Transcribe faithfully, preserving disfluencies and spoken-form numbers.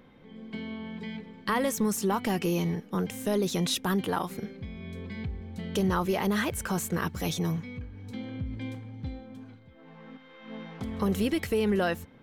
Alles muss locker gehen und völlig entspannt laufen. Genau wie eine Heizkostenabrechnung. Und wie bequem läuft